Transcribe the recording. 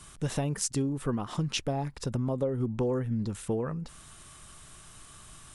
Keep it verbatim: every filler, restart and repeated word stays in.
the thanks due from a hunchback to the mother who bore him deformed?